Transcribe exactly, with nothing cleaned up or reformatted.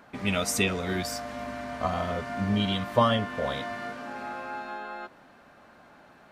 you know, sailor's uh, medium fine point.